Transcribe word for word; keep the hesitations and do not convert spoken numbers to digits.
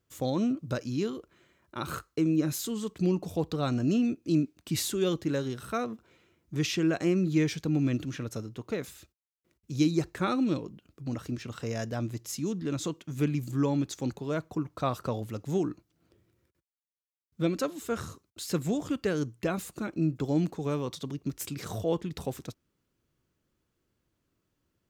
צפון, בעיר, אך הם יעשו זאת מול כוחות רעננים עם כיסוי ארטילרי רחב, ושלהם יש את המומנטום של הצד התוקף. יהיה יקר מאוד, במונחים של חיי אדם וציוד, לנסות ולבלום את צפון קוריאה כל כך קרוב לגבול. והמצב הופך סבוך יותר דווקא אם דרום קוריאה וארצות הברית מצליחות לדחוף את